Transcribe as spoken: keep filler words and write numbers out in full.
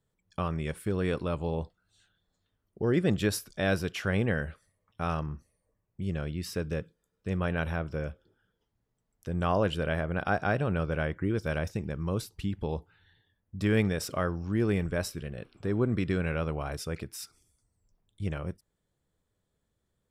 on the affiliate level, or even just as a trainer. Um, you know, you said that they might not have the the knowledge that I have. And I, I don't know that I agree with that. I think that most people doing this are really invested in it. They wouldn't be doing it otherwise. Like it's, you know, it's,